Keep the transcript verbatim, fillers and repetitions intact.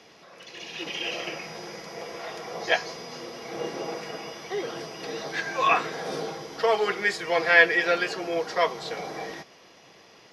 Yeah. Anyway. Try holding this with one hand is a little more troublesome.